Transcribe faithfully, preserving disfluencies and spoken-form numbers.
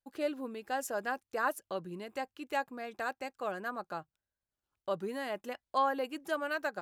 मुखेल भुमिका सदां त्याच अभिनेत्याक कित्याक मेळटा तें कळना म्हाका. अभिनयांतलें अ लेगीत जमना ताका.